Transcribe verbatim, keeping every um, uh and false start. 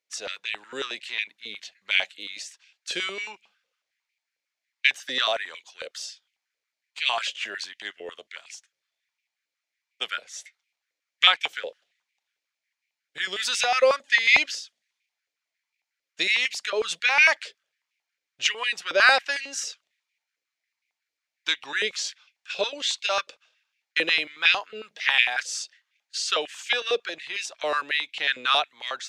uh, they really can't eat back east. Two, it's the audio clips. Gosh, Jersey people are the best. The best. Back to Philip. He loses out on Thebes. Thebes goes back, joins with Athens. The Greeks post up in a mountain pass, so Philip and his army cannot march